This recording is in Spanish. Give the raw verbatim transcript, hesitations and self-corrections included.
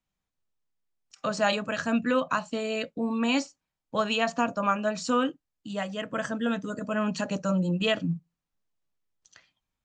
O sea, yo, por ejemplo, hace un mes podía estar tomando el sol y ayer, por ejemplo, me tuve que poner un chaquetón de invierno.